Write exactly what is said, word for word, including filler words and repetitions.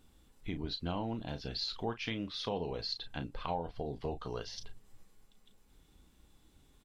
He was known as a scorching soloist and powerful vocalist.